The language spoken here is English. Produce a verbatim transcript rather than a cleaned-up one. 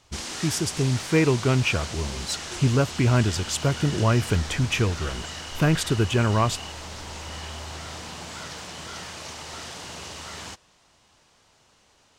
He sustained fatal gunshot wounds. He left behind his expectant wife and two children. Thanks to the generosity